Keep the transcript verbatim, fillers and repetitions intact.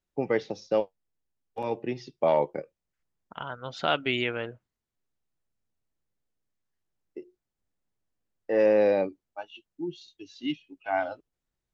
Conversação é o principal, cara. Ah, não sabia, velho. É, mas de curso específico, cara,